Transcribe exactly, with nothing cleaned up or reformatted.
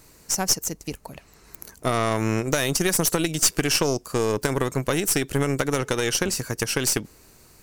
писався цей твір, Коля? Um, да, интересно, что Легити перешел к тембровой композиции примерно тогда же, когда и Шельси, хотя Шельси